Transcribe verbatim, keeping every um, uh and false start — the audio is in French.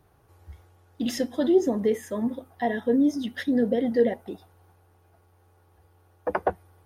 Ils se produisent en décembre à la remise du prix Nobel de la paix.